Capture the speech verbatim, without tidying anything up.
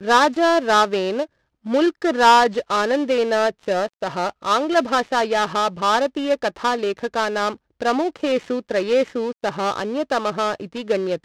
राजा रावेन मुल्क राज आनन्देन च सह आङ्ग्लभाषायाः भारतीयकथालेखकानां प्रमुखेषु त्रयेषु सः अन्यतमः इति गण्यते।